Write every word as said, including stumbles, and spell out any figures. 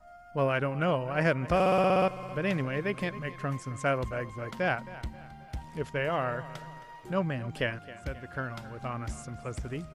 Well, I don't know. I hadn't thought. But anyway, they can't make trunks and saddlebags like that. If they are, no man can, said the colonel with honest simplicity.